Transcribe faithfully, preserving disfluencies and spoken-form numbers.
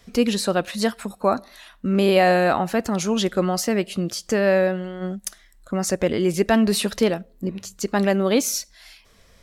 que je saurais plus dire pourquoi. Mais euh, en fait, un jour, j'ai commencé avec une petite... Euh, comment ça s'appelle ? Les épingles de sûreté, là. Les petites épingles à nourrice.